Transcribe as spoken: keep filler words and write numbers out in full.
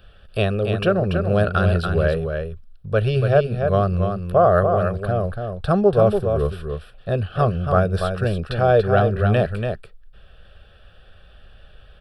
And the and gentleman, gentleman went on his, on way, his way, but he but hadn't, he hadn't gone, gone far, far when the cow, cow tumbled, tumbled off, the, off roof the roof and hung, and hung by the by string, the string tied, tied round her neck. Her neck.